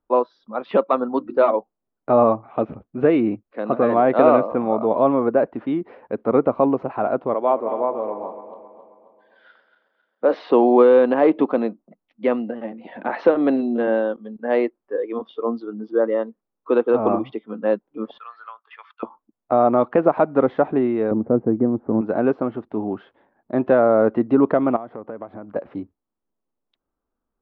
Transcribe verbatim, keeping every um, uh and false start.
خلاص ما عرفش يطلع من المود بتاعه. اه حصل زيي، كان حصل معايا يعني كده نفس الموضوع. اه اول ما بدأت فيه اضطريت اخلص الحلقات ورا بعض ورا بعض ورا بعض. بس ونهايته كانت جامدة يعني، أحسن من من نهاية جيم اوف ثرونز بالنسبة لي يعني. كده كده كله اه بيشتكي من نهاية جيم اوف ثرونز لو أنت شفته. انا كذا حد رشح لي مسلسل جيم اوف ثرونز، انا لسه ما شفتهوش. انت تديله كام من عشرة طيب عشان ابدأ فيه؟